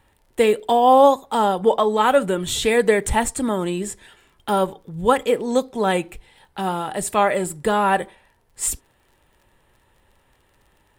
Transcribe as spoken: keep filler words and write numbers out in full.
they all, uh, well, a lot of them shared their testimonies of what it looked like uh, as far as God